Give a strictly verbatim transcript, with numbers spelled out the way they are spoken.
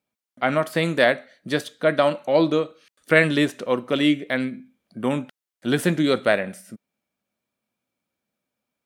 I'm not saying that just cut down all the friend list or colleague and don't listen to your parents.